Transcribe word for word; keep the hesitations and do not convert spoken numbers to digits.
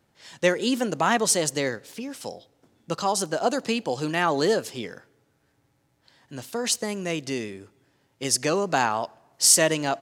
They're even, the Bible says they're fearful because of the other people who now live here. And the first thing they do is go about setting up